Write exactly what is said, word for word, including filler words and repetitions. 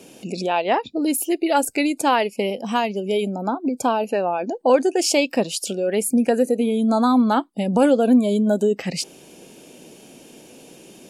yer yer. Dolayısıyla bir asgari tarife, her yıl yayınlanan bir tarife vardı. Orada da şey karıştırılıyor. Resmi gazetede yayınlananla baroların yayınladığı karıştırılıyor.